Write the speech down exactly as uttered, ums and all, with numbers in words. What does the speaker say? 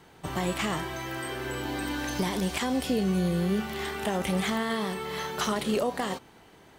ไปค่ะและในค่ำคืนนี้เราทั้งห้าขอถือโอกาส